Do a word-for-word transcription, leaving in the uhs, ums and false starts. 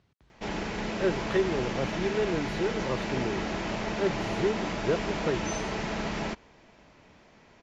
ad qqimen ɣef yiman-nsen ɣef tmurt, ad d-zzin ddaqiqa-is.